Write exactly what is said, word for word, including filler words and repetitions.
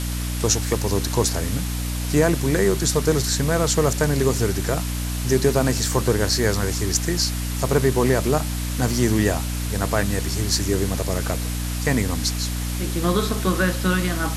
τόσο πιο αποδοτικός θα είναι. Και η άλλη που λέει ότι στο τέλος της ημέρας όλα αυτά είναι λίγο θεωρητικά, διότι όταν έχεις φόρτο εργασίας να διαχειριστείς, θα πρέπει πολύ απλά να βγει η δουλειά για να πάει μια επιχείρηση δύο βήματα παρακάτω. Ποια είναι η γνώμη σας? Ξεκινώντας από το δεύτερο, για να